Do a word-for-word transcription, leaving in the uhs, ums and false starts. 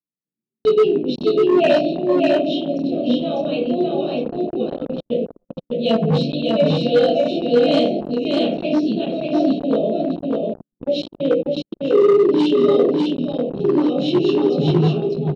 并不是因为因为是校外的校外公馆，也不是因为十二十个月个月开戏开戏不楼不楼，而是而是时候时候老师说错说错。